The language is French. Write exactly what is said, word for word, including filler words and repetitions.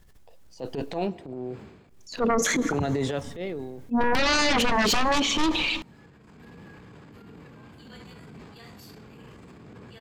Ça te tente ou sur l'entrée. Tu en as déjà fait ou... Non, j'en ai jamais fait.